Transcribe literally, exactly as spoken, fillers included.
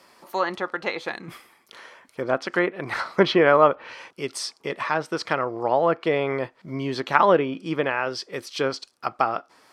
full interpretation. Okay, that's a great analogy, and I love it. It's it has this kind of rollicking musicality, even as it's just about